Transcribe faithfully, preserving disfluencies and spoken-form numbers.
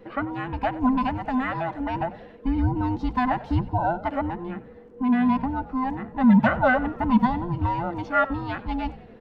ทำงานกันวนกันมาตั้งนานแล้วทำไมแบบอยู่ๆมึงคิดอะไรคิดโผล่ก็ทำแบบเนี้ยไม่นานเลยก็ว่าเพื่อนนะแต่มันก็ว่ามันก็ไม่เจอหนูอีกแล้วในชาตินี้ยังไง